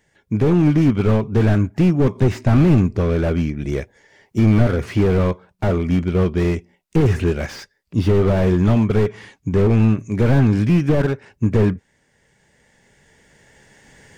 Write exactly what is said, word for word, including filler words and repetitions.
de un libro del Antiguo Testamento de la Biblia, y me refiero al libro de Esdras. Lleva el nombre de un gran líder del